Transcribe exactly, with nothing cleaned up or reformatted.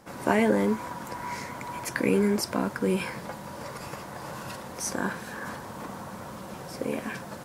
violin. It's green and sparkly stuff. So yeah.